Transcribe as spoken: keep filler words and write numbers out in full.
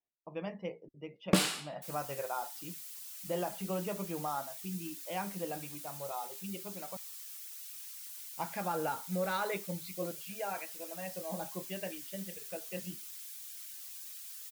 ovviamente de- cioè, che va a degradarsi, della psicologia proprio umana, quindi è anche dell'ambiguità morale, quindi è proprio una cosa a cavalla morale con psicologia che secondo me sono una coppiata vincente per qualsiasi